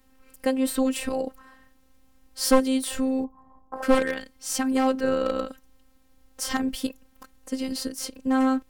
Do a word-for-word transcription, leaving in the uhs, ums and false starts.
根据诉求设计出客人想要的产品这件事情。那